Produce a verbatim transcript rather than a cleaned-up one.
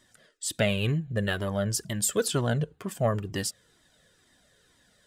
Spain, the Netherlands, and Switzerland performed this.